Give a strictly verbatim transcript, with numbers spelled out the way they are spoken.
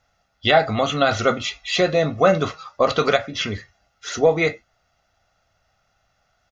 Jak można zrobić siedem błędów ortograficznych w słowie